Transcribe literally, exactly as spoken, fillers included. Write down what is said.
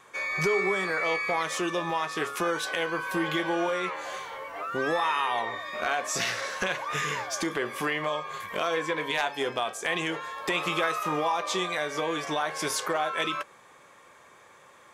The winner of Monster the Monster's first ever free giveaway. Wow, that's stupid Primo. Oh, he's gonna be happy about this. Anywho, thank you guys for watching. As always, like, subscribe, Eddie.